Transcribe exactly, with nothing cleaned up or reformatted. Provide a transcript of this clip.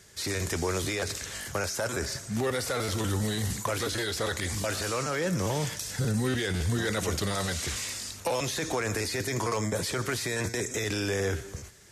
Presidente, buenos días. Buenas tardes. Buenas tardes, Julio. Muy un placer estar aquí. Barcelona, bien, ¿no? Eh, muy bien, muy bien, afortunadamente. once cuarenta y siete en Colombia. Señor presidente, el eh,